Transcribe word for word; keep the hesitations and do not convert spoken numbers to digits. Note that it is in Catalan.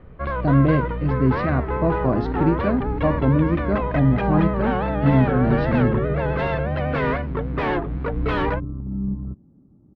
També es deixà poca escrita, poca música homofònica en el Renaixement.